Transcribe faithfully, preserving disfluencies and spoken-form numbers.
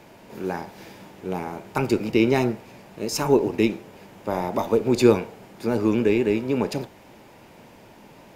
là là tăng trưởng kinh tế nhanh, đấy, xã hội ổn định và bảo vệ môi trường. Chúng ta hướng đấy đấy nhưng mà trong